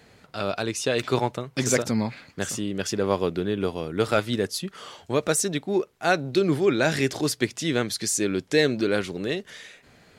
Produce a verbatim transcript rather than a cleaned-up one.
Euh, Alexia et Corentin. Exactement. Merci, merci d'avoir donné leur, leur avis là-dessus. On va passer du coup à de nouveau la rétrospective, hein, puisque c'est le thème de la journée.